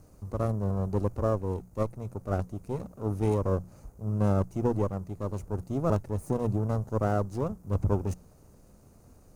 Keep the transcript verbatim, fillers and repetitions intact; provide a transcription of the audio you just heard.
Prendono delle prove tecnico-pratiche, ovvero un tiro di arrampicata sportiva, la creazione di un ancoraggio da progressione